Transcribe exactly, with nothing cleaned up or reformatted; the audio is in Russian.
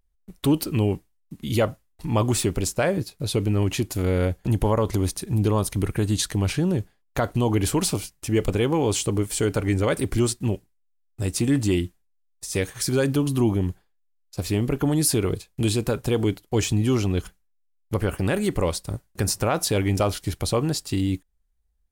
тут, ну, я могу себе представить, особенно учитывая неповоротливость нидерландской бюрократической машины, как много ресурсов тебе потребовалось, чтобы все это организовать, и плюс, ну, найти людей, всех их связать друг с другом, со всеми прокоммуницировать. То есть это требует очень недюжинных, во-первых, энергии просто, концентрации, организаторских способностей.